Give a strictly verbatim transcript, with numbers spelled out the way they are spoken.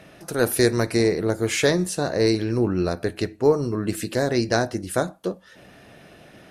Sartre afferma che la coscienza è il nulla perché può nullificare i dati di fatto?